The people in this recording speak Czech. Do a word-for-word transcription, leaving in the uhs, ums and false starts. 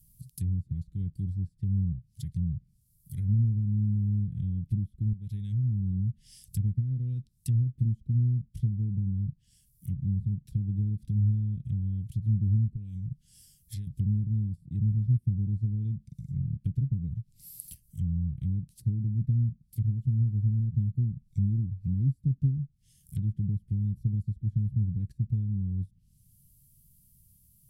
tyhle sázkové kurzy s těmi, řekněme, renomovanými uh, průzkumy veřejného mínění, tak jaká je role těchto průzkumů před volbami? A my jsme třeba viděli v tomhle uh, před tím druhým kolem, že poměrně jednoznačně favorizovali Petra Pavla. Uh, ale celou dobu tam pořád jsme mohli zaznamenat nějakou míru nejistoty, ať už to bylo spojené třeba se zkušenostmi s Brexitem nebo